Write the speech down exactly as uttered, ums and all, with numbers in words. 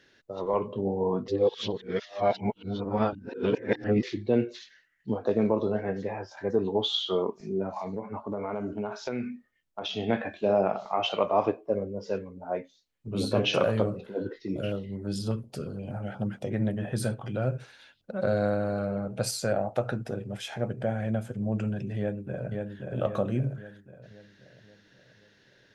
فبرضه دي برضه نظامها كويس جدا. محتاجين برضه إن إحنا نجهز حاجات الغص، لو هنروح ناخدها معانا من هنا أحسن، عشان هناك هتلاقي عشر أضعاف التمن مثلا ولا حاجة، ما كانش بالظبط، أكتر من أيوه. كده آه، بكتير. بالظبط، يعني احنا محتاجين نجهزها كلها. آه بس أعتقد ما فيش حاجة بتباع هنا في المدن اللي هي ال- هي ال- الأقاليم.